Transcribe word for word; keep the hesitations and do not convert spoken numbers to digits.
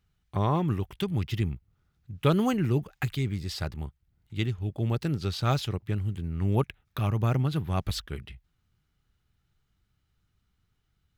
عام لوٗکھ تہٕ مجرم دۅنوٕنۍ لوگ اکے وِزِ صدمہٕ ییلہِ حکوٗمتن زٕ ساس رۅپیین ہُند نوٹ کارٕبارٕ منزٕ واپس کٔڈۍ۔